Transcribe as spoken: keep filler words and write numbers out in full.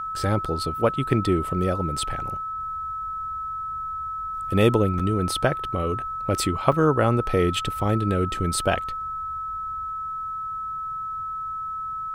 examples of what you can do from the Elements panel. Enabling the new Inspect mode lets you hover around the page to find a node to inspect.